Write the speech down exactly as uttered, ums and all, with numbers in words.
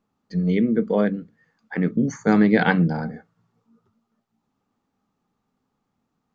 den Nebengebäuden eine U-förmige Anlage.